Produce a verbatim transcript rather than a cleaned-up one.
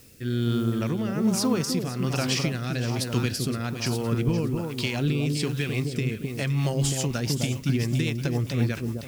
il romanzo e si fanno trascinare da questo personaggio di Paul che all'inizio ovviamente è mosso da istinti di vendetta contro i